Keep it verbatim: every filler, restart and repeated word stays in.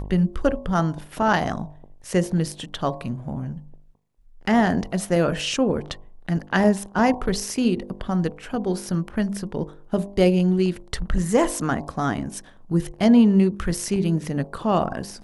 been put upon the file, says Mister Tulkinghorn. And as they are short, and as I proceed upon the troublesome principle of begging leave to possess my clients with any new proceedings in a cause,